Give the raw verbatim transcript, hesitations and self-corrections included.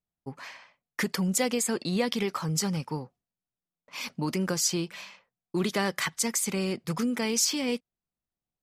그 동작에서 이야기를 건져내고 모든 것이 우리가 갑작스레 누군가의 시야에